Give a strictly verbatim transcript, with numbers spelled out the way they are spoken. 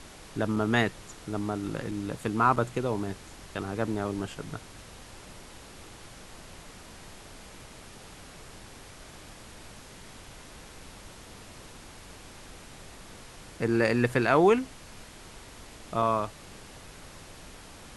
لما مات، لما ال... ال... في المعبد كده ومات. كان عجبني أوي المشهد ده. اللي, اللي في الأول. اه